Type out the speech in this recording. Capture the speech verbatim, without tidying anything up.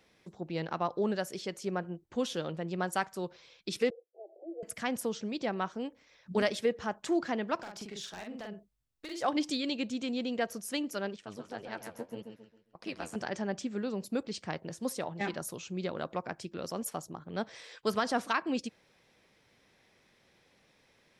probieren, aber ohne, dass ich jetzt jemanden pushe. Und wenn jemand sagt so, ich will jetzt kein Social Media machen oder ich will partout keine Blogartikel schreiben, dann bin ich auch nicht diejenige, die denjenigen dazu zwingt, sondern ich versuche dann eher zu gucken, okay, was sind alternative Lösungsmöglichkeiten? Es muss ja auch nicht ja. jeder Social Media oder Blogartikel oder sonst was machen, ne? Wo es manchmal fragen mich die